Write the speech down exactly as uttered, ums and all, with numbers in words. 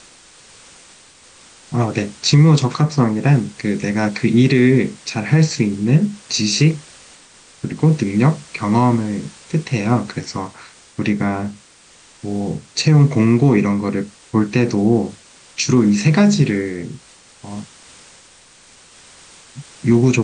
아, 네. 직무 적합성이란 그 내가 그 일을 잘 할 수 있는 지식, 그리고 능력, 경험을 뜻해요. 그래서 우리가 뭐 채용 공고 이런 거를 볼 때도 주로 이 세 가지를 어, 요구